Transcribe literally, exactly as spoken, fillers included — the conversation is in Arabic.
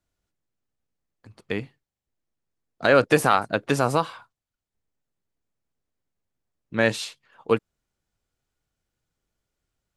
انت ايه؟ ايوه التسعة، التسعة صح. ماشي. قلت